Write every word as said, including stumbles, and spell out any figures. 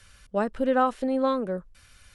Why put it off any longer?